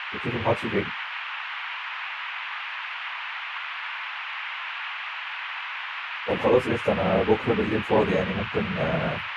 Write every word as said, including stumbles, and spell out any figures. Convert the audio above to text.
نشوف الماتش فين. طب خلاص قشطة، أنا بكرة بالليل فاضي يعني، ممكن